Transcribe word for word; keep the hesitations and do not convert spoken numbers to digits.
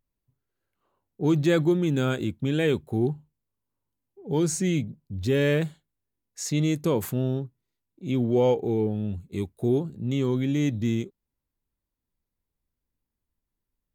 Ó jẹ́ gómìnà ìpínlẹ̀ Èkó, ó sì jẹ́ sínétọ̀ fún ìwọ̀ oòrùn Èkó ní orílẹ̀-èdè